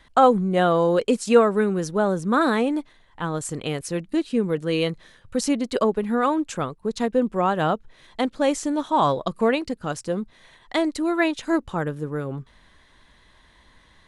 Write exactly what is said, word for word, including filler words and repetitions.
"Oh, no, it's your room as well as mine," Allison answered good-humoredly, and proceeded to open her own trunk, which had been brought up and placed in the hall according to custom, and to arrange her part of the room.